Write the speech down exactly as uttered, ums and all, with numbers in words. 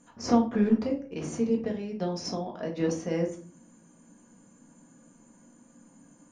Son culte est célébré dans son diocèse.